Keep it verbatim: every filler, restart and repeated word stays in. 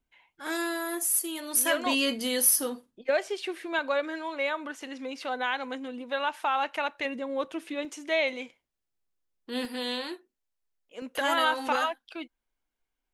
Ah, sim, eu não E eu não, sabia disso. eu assisti o filme agora, mas não lembro se eles mencionaram, mas no livro ela fala que ela perdeu um outro fio antes dele. Uhum. Então ela fala Caramba. que o